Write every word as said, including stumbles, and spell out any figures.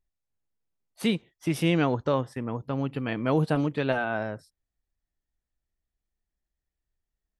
Sí, sí, sí, me gustó, sí, me gustó mucho, me, me gustan mucho las...